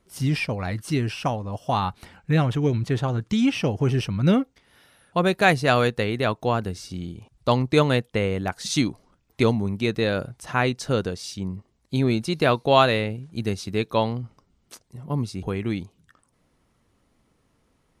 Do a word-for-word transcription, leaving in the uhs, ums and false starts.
几首来介绍的话，林老师为我们介绍的第一首会是什么呢？我要介绍的第一条歌就是当中的第六首，中文叫做猜测的心。因为这条歌呢，它就是在讲，我不是回蕊。